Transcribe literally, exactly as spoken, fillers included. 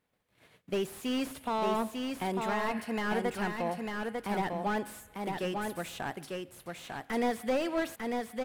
They seized Paul they seized and Paul dragged him out of the temple, him out of the temple, and at once and the at gates once were shut. The gates were shut. And as they were, and as they